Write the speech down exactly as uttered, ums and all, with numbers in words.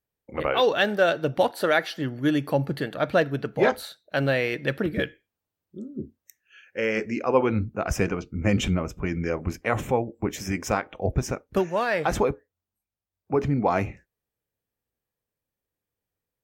Right. Oh, and the, the bots are actually really competent. I played with the bots, yeah. and they, they're pretty good. Ooh. Uh, the other one that I said I was mentioned I was playing there was Earthfall, which is the exact opposite. But why? That's what. What do you mean, why?